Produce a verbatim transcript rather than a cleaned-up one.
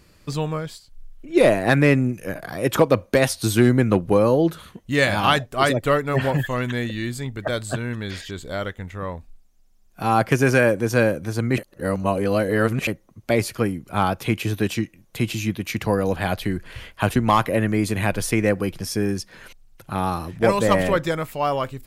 almost. Yeah, and then uh, it's got the best zoom in the world. Yeah, uh, I I like... don't know what phone they're using, but that zoom is just out of control. Uh, because there's a there's a there's a mission it basically uh teaches the tu teaches you the tutorial of how to how to mark enemies and how to see their weaknesses. Uh, what and also helps to identify like if